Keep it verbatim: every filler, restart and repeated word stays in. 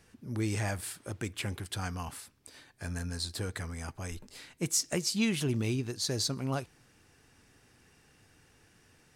we have a big chunk of time off, and then there's a tour coming up. I, it's it's usually me that says something like,